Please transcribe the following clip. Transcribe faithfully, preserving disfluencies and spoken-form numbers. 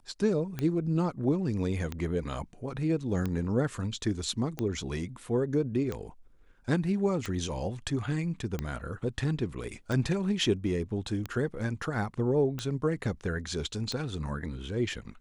Still, he would not willingly have given up what he had learned in reference to the Smugglers' League for a good deal, and he was resolved to hang to the matter attentively until he should be able to trip and trap the rogues and break up their existence as an organization.